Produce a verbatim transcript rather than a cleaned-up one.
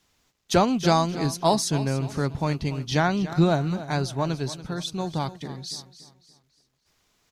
Zheng Zhang is also known for appointing Zhang Guan as one of his personal doctors.